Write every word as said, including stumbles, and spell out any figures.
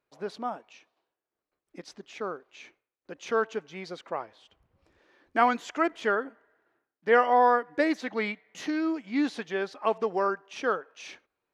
this much. It's the church, the church of Jesus Christ. Now in Scripture, there are basically two usages of the word church.